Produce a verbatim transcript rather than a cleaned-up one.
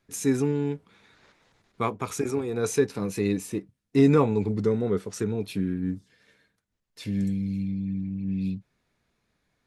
saison, par, par saison, il y en a sept. Enfin, c'est c'est énorme. Donc, au bout d'un moment, bah, forcément, tu, tu,